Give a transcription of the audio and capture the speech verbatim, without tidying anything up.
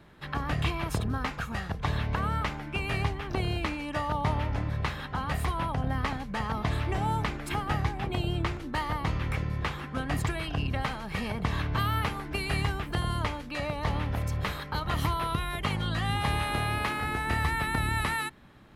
I cast my crown, I give it all. I fall, I bow, no turning back. Running straight ahead, I'll give the gift of a heart in land.